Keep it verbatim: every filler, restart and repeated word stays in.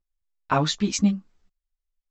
Afspisning.